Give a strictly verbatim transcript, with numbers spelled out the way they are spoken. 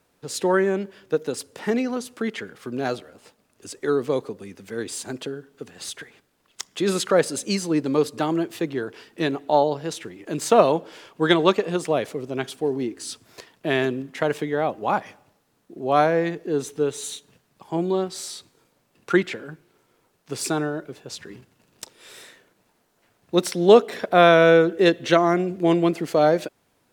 historian that this penniless preacher from Nazareth is irrevocably the very center of history. Jesus Christ is easily the most dominant figure in all history. And so we're going to look at his life over the next four weeks and try to figure out why. Why is this homeless preacher the center of history? Let's look uh, at John one, one through five.